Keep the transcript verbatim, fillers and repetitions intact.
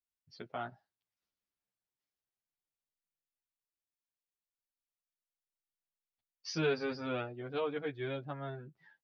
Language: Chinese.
吃饭。是是是，有时候就会觉得他们